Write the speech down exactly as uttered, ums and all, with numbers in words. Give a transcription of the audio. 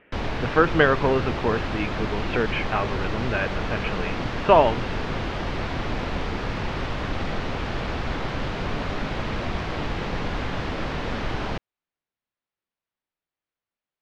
The first miracle is, of course, the Google search algorithm that essentially solves